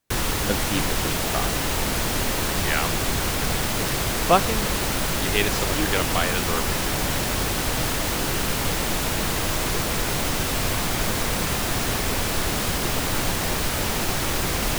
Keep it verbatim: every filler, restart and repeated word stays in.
of people being caught. Yeah. Fucking... You hate it so much you're gonna buy it as a repeat.